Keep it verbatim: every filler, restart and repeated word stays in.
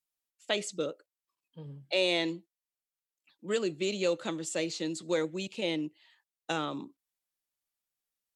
Facebook mm-hmm. and really video conversations where we can um,